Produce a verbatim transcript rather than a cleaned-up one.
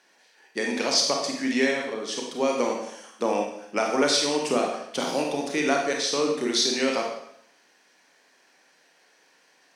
Il y a une grâce particulière sur toi dans, dans la relation. Tu as, tu as rencontré la personne que le Seigneur a